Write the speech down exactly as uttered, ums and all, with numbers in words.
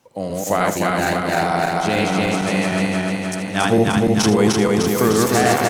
on Friday night, James, man. Now, I hope you enjoyed the first half.